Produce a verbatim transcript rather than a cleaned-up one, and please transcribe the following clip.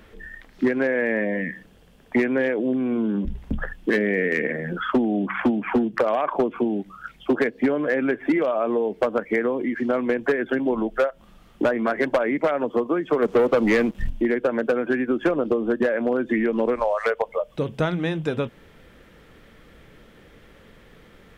tiene tiene un eh, su, su su trabajo, su su gestión es lesiva a los pasajeros y finalmente eso involucra la imagen país para nosotros y sobre todo también directamente a nuestra institución. Entonces ya hemos decidido no renovarle el contrato. Totalmente, totalmente.